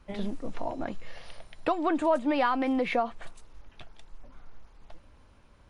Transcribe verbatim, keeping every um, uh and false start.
Doesn't report me. Don't run towards me, I'm in the shop.